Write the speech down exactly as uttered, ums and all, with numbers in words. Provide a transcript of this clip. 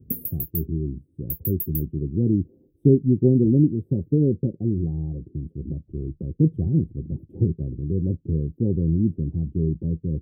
halfway through his uh, toaster maker was ready. So you're going to limit yourself there, but a lot of teams would love Joey Bart. The Giants would love Joey Bart. I mean, they'd love to fill their needs and have Joey Bart there.